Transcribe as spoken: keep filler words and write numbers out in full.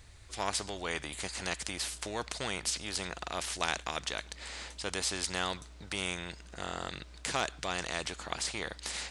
possible way that you can connect these four points using a flat object. So this is now being um, cut by an edge across here.